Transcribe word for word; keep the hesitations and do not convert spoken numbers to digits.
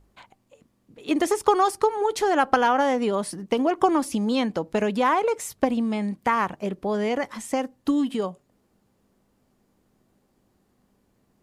Entonces conozco mucho de la palabra de Dios, tengo el conocimiento, pero ya el experimentar, el poder hacer tuyo